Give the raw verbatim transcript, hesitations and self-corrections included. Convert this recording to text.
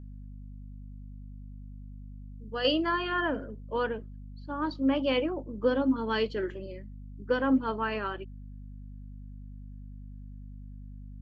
वही ना यार। और सांस, मैं कह रही हूँ गर्म हवाएं चल रही हैं, गर्म हवाएं आ रही।